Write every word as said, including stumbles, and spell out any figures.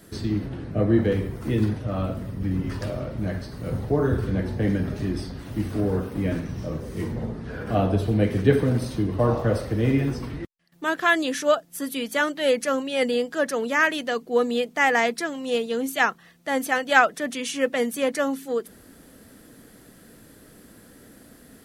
See a rebate in uh, the uh, next uh, quarter. The next payment is before the end of April. Uh, this will make a difference to hard-pressed Canadians. Mark Carney 说，此举将对正面临各种压力的国民带来正面影响，但强调这只是本届政府